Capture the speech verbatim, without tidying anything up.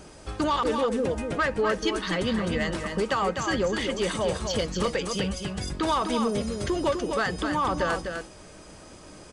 冬奥会落幕，外国金牌运动员回到自由世界后谴责北京。冬奥闭幕，中国主办冬奥的